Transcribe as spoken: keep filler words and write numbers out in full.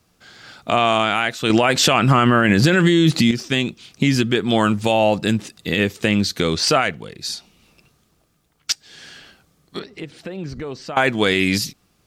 Uh, I actually like Schottenheimer in his interviews. Do you think he's a bit more involved in th- if things go sideways? If things go sideways,